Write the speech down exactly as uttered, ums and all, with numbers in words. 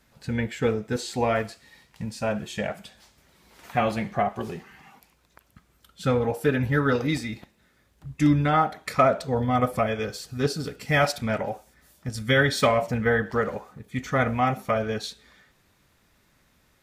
to make sure that this slides inside the shaft housing properly. So it'll fit in here real easy. Do not cut or modify this. This is a cast metal. It's very soft and very brittle. If you try to modify this,